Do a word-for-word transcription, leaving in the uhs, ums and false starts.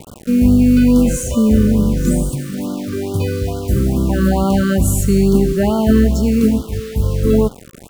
A cidade